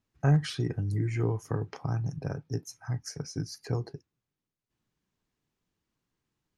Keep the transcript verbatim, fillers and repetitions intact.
Actually unusual for a planet that its axis is tilted.